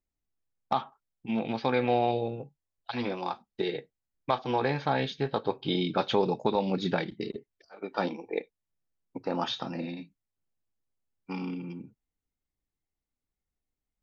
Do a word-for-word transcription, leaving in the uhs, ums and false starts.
あ、もう、もうそれも、アニメもあって、まあその連載してた時がちょうど子供時代で、リアルタイムで見てましたね。うん。